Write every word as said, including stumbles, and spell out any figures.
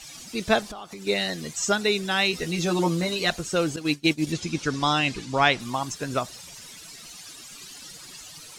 Happy Pep Talk again. It's Sunday night, and these are little mini episodes that we give you just to get your mind right. Mom spends off